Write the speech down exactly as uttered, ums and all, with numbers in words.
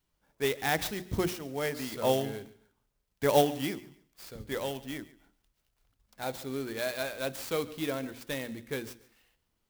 They actually push away the so old, good. the old you, so the good. old you. Absolutely. I, I, that's so key to understand, because